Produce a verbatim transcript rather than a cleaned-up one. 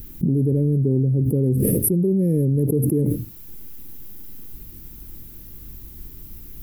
literalmente, de los actores. Siempre me, me cuestiono.